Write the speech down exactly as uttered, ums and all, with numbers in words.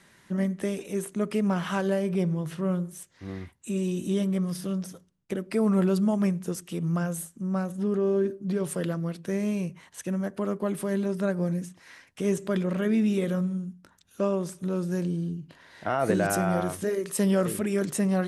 Realmente es lo que más jala de Game of Thrones. Mm, Y, y en Game of Thrones creo que uno de los momentos que más, más duro dio fue la muerte de, es que no me acuerdo cuál fue de los dragones, que después los revivieron los, los del Ah, de el señor, la... este, el señor Sí, frío, el señor